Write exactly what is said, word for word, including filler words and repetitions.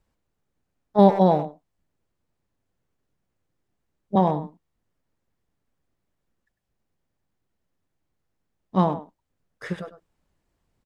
어, 어, 어, 어. 그렇,